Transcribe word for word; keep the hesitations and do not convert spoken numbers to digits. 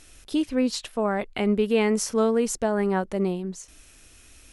Keith reached for it and began slowly spelling out the names.